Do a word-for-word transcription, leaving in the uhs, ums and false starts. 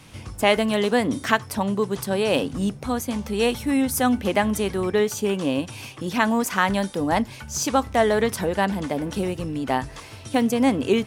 자유당연립은 각 정부 부처에 이 퍼센트의 효율성 배당 제도를 시행해 향후 사 년 동안 십억 달러를 절감한다는 계획입니다. 현재는 일